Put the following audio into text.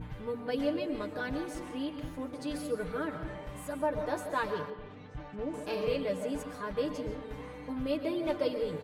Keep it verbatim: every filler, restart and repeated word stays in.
मुंबईअ में मकानी स्ट्रीट फूड जी सुरहाण ज़बरदस्त आहे। मूं अहिड़े लज़ीज़ खाधे जी उमेद ई न कई हुई।